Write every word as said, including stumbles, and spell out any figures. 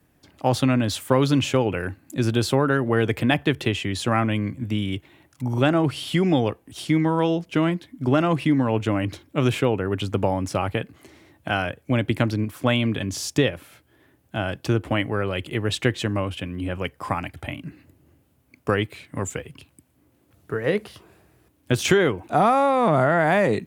also known as frozen shoulder, is a disorder where the connective tissue surrounding the glenohumeral humeral joint, glenohumeral joint of the shoulder, which is the ball and socket, uh, when it becomes inflamed and stiff uh, to the point where like it restricts your motion, you have like chronic pain. Break or fake? Break? That's true. Oh, all right.